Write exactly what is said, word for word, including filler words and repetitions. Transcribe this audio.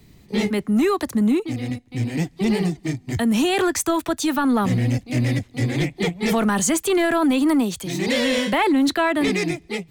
Met nu op het menu een heerlijk stoofpotje van lam. Voor maar zestien euro negenennegentig. Bij Lunch Garden.